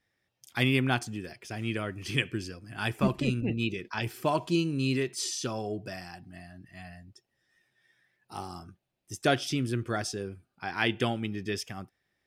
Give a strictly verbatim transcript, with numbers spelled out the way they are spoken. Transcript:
I need him not to do that because I need Argentina, Brazil, man. I fucking need it. I fucking need it so bad, man. And um, this Dutch team's impressive. I, I don't mean to discount